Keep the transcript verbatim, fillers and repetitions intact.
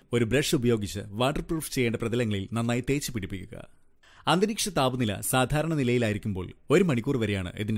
ഒരു ബ്രഷ് ഉപയോഗിച്ച് water proof ചെയ്യേണ്ട പ്രതലങ്ങളിൽ നന്നായി തേച്ച് പിടിപ്പിക്കുക. അന്തരീക്ഷ താപനില സാധാരണ നിലയിലായിരിക്കുമ്പോൾ ഒരു മണിക്കൂർ വരെയാണ് ഇതിന്റെ